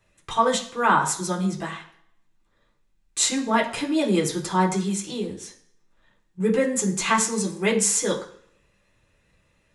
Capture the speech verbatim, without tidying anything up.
Polished brass was on his back. Two white camellias were tied to his ears. Ribbons and tassels of red silk